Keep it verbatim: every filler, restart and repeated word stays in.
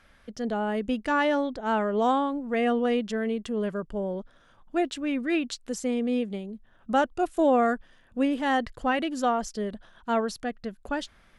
and I beguiled our long railway journey to Liverpool, which we reached the same evening, but before we had quite exhausted our respective questions.